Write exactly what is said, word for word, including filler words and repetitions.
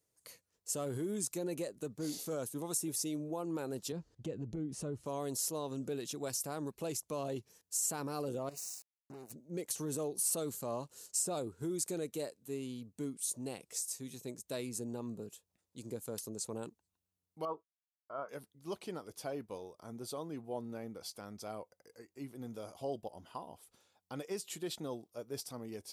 So who's going to get the boot first? We've obviously seen one manager get the boot so far in Slaven Bilic at West Ham, replaced by Sam Allardyce, with mixed results so far. So who's going to get the boot next? Who do you think's days are numbered? You can go first on this one, Ant. Well, uh, if looking at the table, and there's only one name that stands out, even in the whole bottom half. And it is traditional at this time of year to